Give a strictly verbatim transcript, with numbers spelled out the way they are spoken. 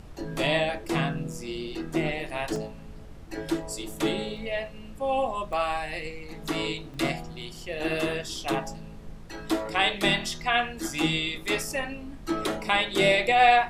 Wer kann sie erraten? Sie fliehen vorbei wie nächtliche Schatten. Kein Mensch kann sie wissen, kein Jäger